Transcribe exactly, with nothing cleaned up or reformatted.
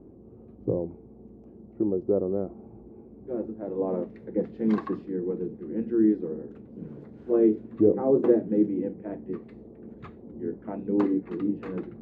So, pretty much that on that. You guys have had a lot of, I guess, change this year, whether through injuries or you know, play. Yep. How has that maybe impacted your continuity, cohesion as a